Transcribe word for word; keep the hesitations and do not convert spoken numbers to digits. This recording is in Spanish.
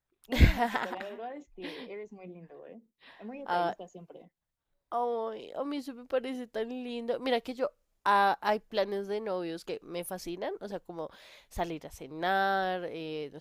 Un besito, la verdad es que eres muy lindo, ¿eh? Muy Ah, detallista siempre. ay, a mí eso me parece tan lindo. Mira que yo, ah, hay planes de novios que me fascinan, o sea, como salir a cenar, eh, no